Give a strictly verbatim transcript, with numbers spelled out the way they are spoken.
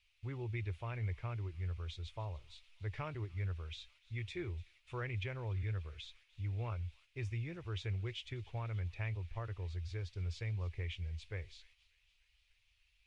We will be defining the conduit universe as follows. The conduit universe, U two, for any general universe, U one, is the universe in which two quantum entangled particles exist in the same location in space.